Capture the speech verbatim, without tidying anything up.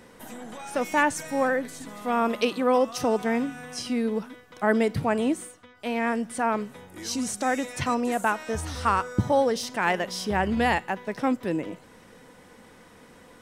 So fast forward from eight-year-old children to our mid-twenties, and um, she started to tell me about this hot Polish guy that she had met at the company.